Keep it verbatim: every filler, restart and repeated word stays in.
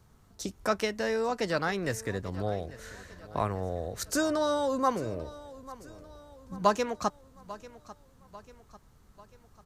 きっかけというわけじゃないんですけれども、あの普通の馬も馬券も買っ